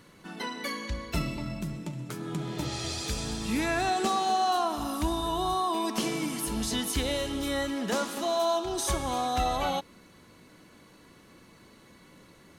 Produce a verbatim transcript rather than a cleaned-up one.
月落乌啼，总是千年的风霜。